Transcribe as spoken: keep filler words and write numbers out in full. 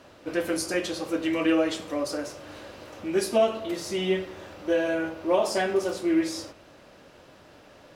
the different stages of the demodulation process. In this plot you see the raw samples as we